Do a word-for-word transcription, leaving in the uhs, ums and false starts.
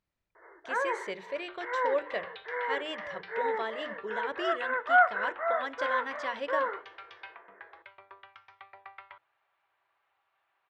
किसी सिरफिरे को छोड़कर हरे धब्बों वाली गुलाबी रंग की कार कौन चलाना चाहेगा?